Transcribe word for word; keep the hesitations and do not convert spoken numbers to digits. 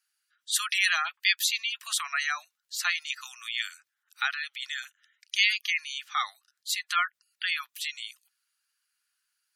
सुधीरआ पेप्सीनि फोसावनायाव शाइनीखौ नुयो आरो बिनो के केनि फाव सिद्धार्थ तैयबजीनि